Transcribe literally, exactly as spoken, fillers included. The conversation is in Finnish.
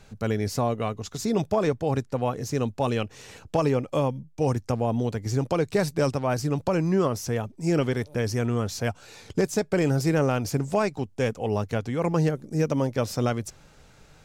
Pelinin saagaan, koska siinä on paljon pohdittavaa ja siinä on paljon, paljon ö, pohdittavaa muutenkin. Siinä on paljon käsiteltävää ja siinä on paljon nyansseja, hienoviritteisiä nyansseja. Led Zeppelinhän sinällään sen vaikutteet ollaan käyty Jorma Hietamäen kanssa lävitse.